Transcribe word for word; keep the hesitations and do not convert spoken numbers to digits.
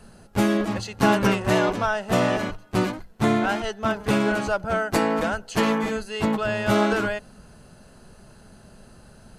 and she tightly held my hand. I had my fingers up her country music play on the radio.